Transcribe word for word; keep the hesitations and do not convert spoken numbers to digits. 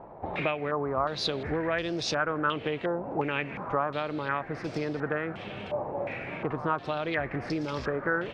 about where we are. So we're right in the shadow of Mount Baker when I drive out of my office at the end of the day. If it's not cloudy, I can see Mount Baker,